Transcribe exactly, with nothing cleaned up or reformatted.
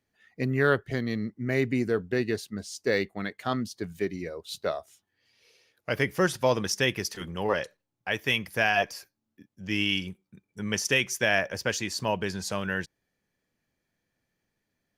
in your opinion, may be their biggest mistake when it comes to video stuff? I think, first of all, the mistake is to ignore it. I think that the, the mistakes that especially small business owners